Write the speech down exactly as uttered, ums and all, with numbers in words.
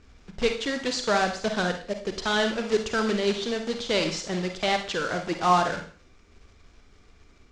The picture describes the hunt at the time of the termination of the chase and the capture of the otter.